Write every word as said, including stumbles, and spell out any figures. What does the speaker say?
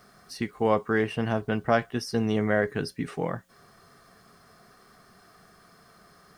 Sea cooperation have been practiced in the Americas before.